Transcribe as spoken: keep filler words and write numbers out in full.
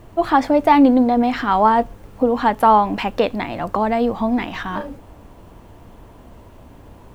ลูกค้าช่วยแจ้งนิดนึงได้ไหมคะว่าคุณลูกค้าจองแพ็กเกจไหนแล้วก็ได้อยู่ห้องไหนคะ